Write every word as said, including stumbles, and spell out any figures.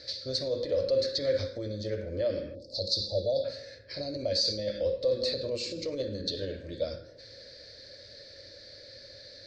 그 성도들이 어떤 특징을 갖고 있는지를 보면 각 지파가 하나님 말씀에 어떤 태도로 순종했는지를 우리가